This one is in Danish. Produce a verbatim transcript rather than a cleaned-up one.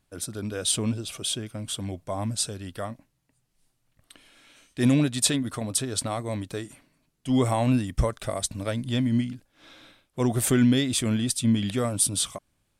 altså den der sundhedsforsikring, som Obama satte i gang. Det er nogle af de ting, vi kommer til at snakke om i dag. Du er havnet i podcasten Ring Hjem Emil, hvor du kan følge med i journalist Emil Jørgensens